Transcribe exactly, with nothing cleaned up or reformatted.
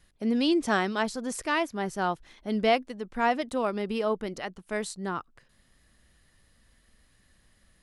In the meantime, I shall disguise myself and beg that the private door may be opened at the first knock."